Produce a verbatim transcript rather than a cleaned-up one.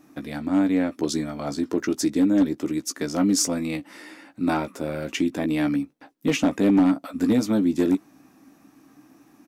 Rádia Mária pozýva vás vypočuť si denné liturgické zamyslenie nad čítaniami. Dnešná téma: dnes sme videli